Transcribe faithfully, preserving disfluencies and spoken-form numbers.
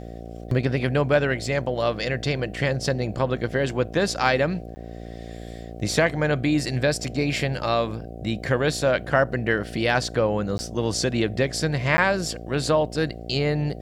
We can think of no better example of entertainment transcending public affairs with this item. The Sacramento Bee's investigation of the Carissa Carpenter fiasco in the little city of Dixon has resulted in